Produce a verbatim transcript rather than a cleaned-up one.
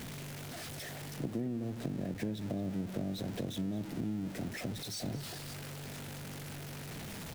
The green lock on the address bar of your browser does not mean you can trust the site.